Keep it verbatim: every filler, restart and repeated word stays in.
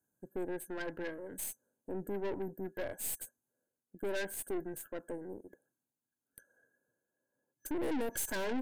educators and librarians, and do what we do best, get our students what they need. Tune in next time